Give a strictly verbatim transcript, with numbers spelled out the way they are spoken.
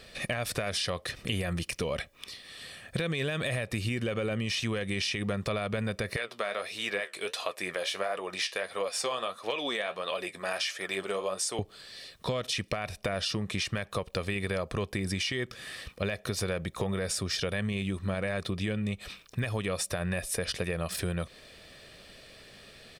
Elvtársak, Éjen Viktor. Remélem, e heti hírlevelem is jó egészségben talál benneteket, bár a hírek öt-hat éves várólistákról szólnak, valójában alig másfél évről van szó. Karcsi párttársunk is megkapta végre a protézisét, a legközelebbi kongresszusra reméljük már el tud jönni, nehogy aztán necces legyen a főnök.